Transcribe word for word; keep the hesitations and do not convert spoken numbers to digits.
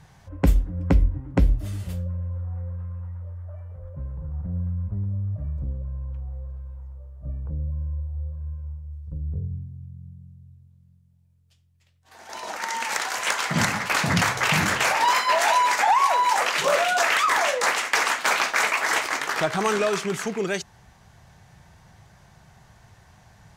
Da kann man, glaube ich, mit Fug und Recht